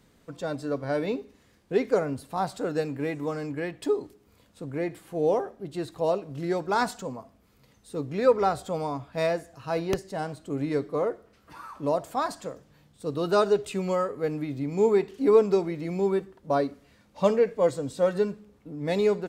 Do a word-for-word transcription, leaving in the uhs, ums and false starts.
more chances of having recurrence faster than grade one and grade two. So, grade four, which is called glioblastoma. So, glioblastoma has highest chance to reoccur lot faster. So, those are the tumor when we remove it, even though we remove it by one hundred percent, surgeon, many of the